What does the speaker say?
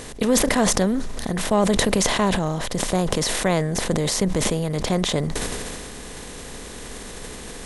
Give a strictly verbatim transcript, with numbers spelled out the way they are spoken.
It was the custom, and Father took his hat off to thank his friends for their sympathy and attention.